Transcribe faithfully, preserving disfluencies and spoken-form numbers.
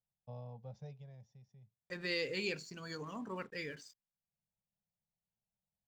Oh, pues sé quién es, sí, sí. Es de Eggers, si no me equivoco, ¿no? Robert Eggers.